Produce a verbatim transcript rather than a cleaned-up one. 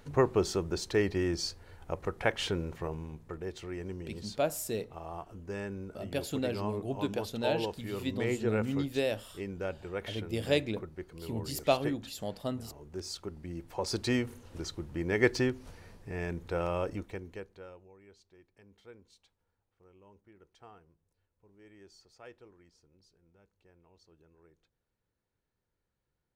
The purpose of the state is a protection from predatory enemies. Peckinpah, c'est un personnage ou un groupe de personnages qui vivait dans un univers avec des règles qui ont disparu ou qui sont en train de disparaître. This could be positive, this could be negative, and uh, you can get a warrior state entrenched for a long period of time for various societal reasons, and that can also generate